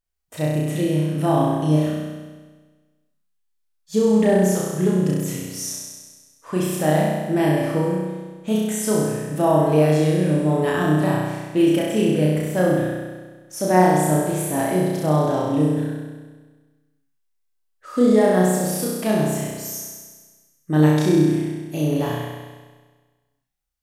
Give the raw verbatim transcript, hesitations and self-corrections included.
trettiotre Vanera. Jordens och blodets hus. Skiftare, människor, häxor, vanliga djur och många andra vilka tillber Cthulhu, såväl som vissa utvalda av Luna. Skyarnas och suckarnas hus. Malaki, änglar.